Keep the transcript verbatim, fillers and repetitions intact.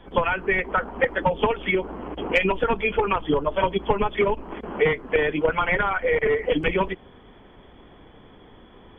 personal de, esta, de este consorcio, eh, no se nos dio información, no se nos dio información, este, de igual manera eh, el medio